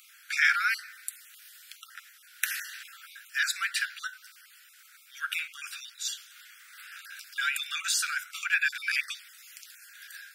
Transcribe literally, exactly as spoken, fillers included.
Had I, as my template, marking both holes. Now you'll notice that I've put it at an angle.